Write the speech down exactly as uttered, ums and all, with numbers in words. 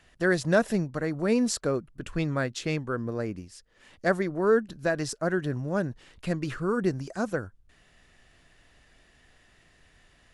There is nothing but a wainscot between my chamber and milady's. Every word that is uttered in one can be heard in the other.